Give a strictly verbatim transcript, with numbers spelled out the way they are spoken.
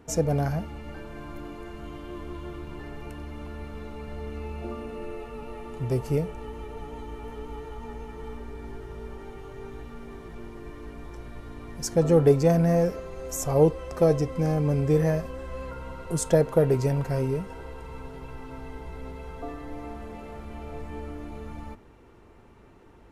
से बना है। देखिए इसका जो डिजाइन है साउथ का जितने मंदिर है उस टाइप का डिजाइन का है ये।